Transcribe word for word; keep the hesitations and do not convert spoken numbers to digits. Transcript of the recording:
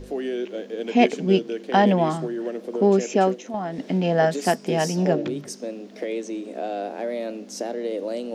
Hedwig Anwar Ko Xiaochuan Nela Satyalingam.